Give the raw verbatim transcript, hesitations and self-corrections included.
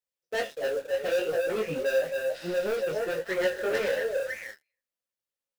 especially with the pain of losing her and the risk was good for your career.